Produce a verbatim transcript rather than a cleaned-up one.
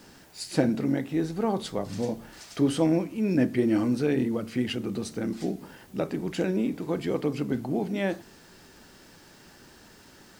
z centrum, jakie jest Wrocław, bo tu są inne pieniądze i łatwiejsze do dostępu dla tych uczelni. I tu chodzi o to, żeby głównie